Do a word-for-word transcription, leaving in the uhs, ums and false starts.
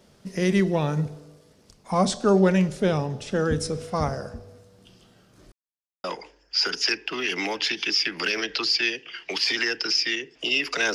eighty-one Oscar-winning film Chariots of Fire. Сърцето, емоциите си, времето си, усилията си и в крайна